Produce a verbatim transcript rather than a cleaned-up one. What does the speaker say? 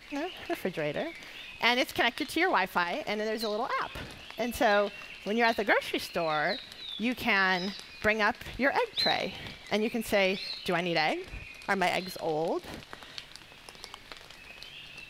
refrigerator, and it's connected to your Wi-Fi, and then there's a little app. And so when you're at the grocery store, you can bring up your egg tray, and you can say, do I need eggs? Are my eggs old?